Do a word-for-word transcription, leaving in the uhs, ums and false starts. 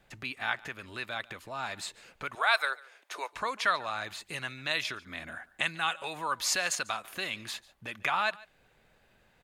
to be active and live active lives, but rather to approach our lives in a measured manner and not over-obsess about things that God